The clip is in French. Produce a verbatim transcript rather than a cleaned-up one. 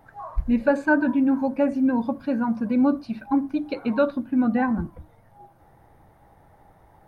Les façades du nouveau casino représentent des motifs antiques et d'autres plus modernes.